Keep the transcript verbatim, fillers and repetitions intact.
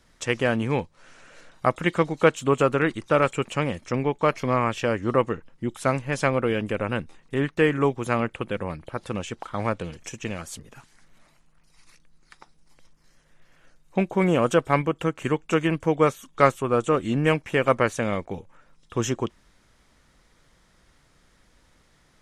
재개한 이후 아프리카 국가 지도자들을 잇따라 초청해 중국과 중앙아시아, 유럽을 육상, 해상으로 연결하는 일 대 일로 구상을 토대로 한 파트너십 강화 등을 추진해왔습니다. 홍콩이 어젯밤부터 기록적인 폭우가 쏟아져 인명피해가 발생하고 도시 곳